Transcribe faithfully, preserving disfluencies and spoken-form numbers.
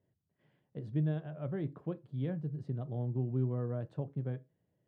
It's been a, a very quick year, didn't seem that long ago. We were uh, talking about